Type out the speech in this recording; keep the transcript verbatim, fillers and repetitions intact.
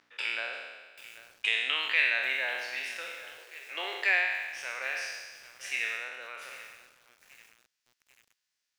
que nunca en la vida has visto, nunca sabrás si de verdad la vas a